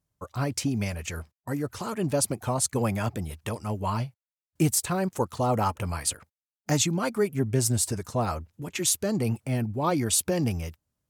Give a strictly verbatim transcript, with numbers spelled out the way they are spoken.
or I T manager, are your cloud investment costs going up and you don't know why? It's time for Cloud Optimizer. As you migrate your business to the cloud, what you're spending and why you're spending it